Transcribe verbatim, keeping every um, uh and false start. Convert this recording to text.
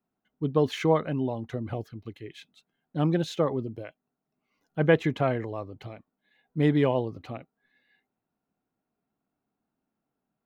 with both short and long-term health implications. Now, I'm going to start with a bet. I bet you're tired a lot of the time, maybe all of the time.